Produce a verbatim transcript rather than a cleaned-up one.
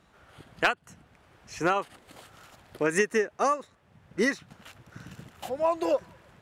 Yat. Şınav. Vaziyeti al. Bir. Komando.